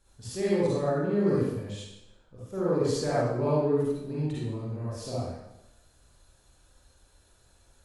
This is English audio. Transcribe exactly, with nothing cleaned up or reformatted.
The stables are nearly finished, a thoroughly stout, well-roofed lean-to on the north side.